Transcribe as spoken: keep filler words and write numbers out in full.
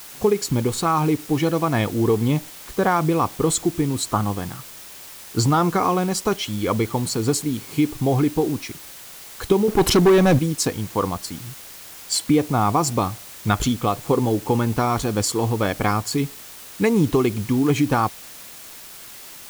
kolik jsme dosáhli požadované úrovně, která byla pro skupinu stanovena. Známka ale nestačí, abychom se ze svých chyb mohli poučit. K tomu potřebujeme více informací. Zpětná vazba, například formou komentáře ve slohové práci, není tolik důležitá.